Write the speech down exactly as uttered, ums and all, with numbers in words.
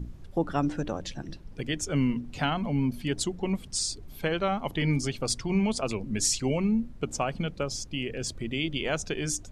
Programm für Deutschland. Da geht es im Kern um vier Zukunftsfelder, auf denen sich was tun muss. Also Missionen bezeichnet das die S P D. Die erste ist